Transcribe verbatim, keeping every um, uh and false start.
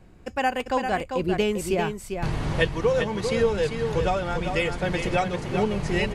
Para recaudar evidencia. El Buró de Homicidio del Condado de Miami-Dade está investigando un incidente